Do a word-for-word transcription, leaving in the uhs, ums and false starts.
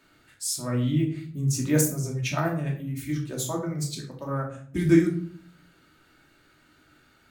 свои интересные замечания и фишки, особенности, которые придают